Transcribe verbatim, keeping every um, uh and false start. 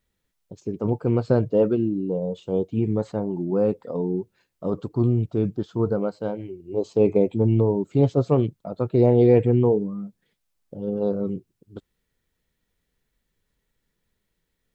بس انت ممكن مثلا تقابل شياطين مثلا جواك، او او تكون طيب سودا مثلا. ناس رجعت منه، في ناس اصلا اعتقد يعني رجعت منه. آه،